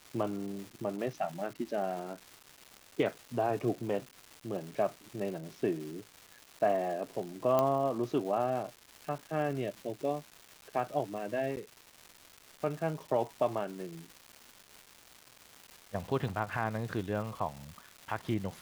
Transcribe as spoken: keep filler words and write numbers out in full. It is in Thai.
มันมันไม่สามารถที่จะเก็บได้ทุกเม็ดเหมือนกับในหนังสือ แต่ผมก็รู้สึกว่าภาคห้าเนี่ยเขาก็คัดออกมาได้ค่อนข้างครบประมาณหนึ่ง อย่างพูดถึงภาคห้านั่นก็คือเรื่องของภาคีนุ